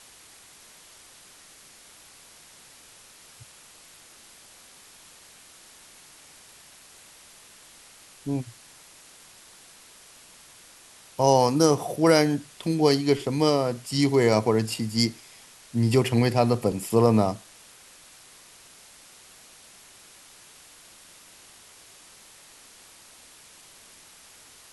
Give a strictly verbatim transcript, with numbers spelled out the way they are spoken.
嗯。哦，那忽然通过一个什么机会啊，或者契机，你就成为他的粉丝了呢？